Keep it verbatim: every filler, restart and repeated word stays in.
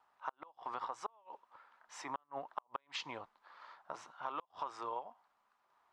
הלוך וחזור סימנו ארבעים שניות. אז הלוך חזור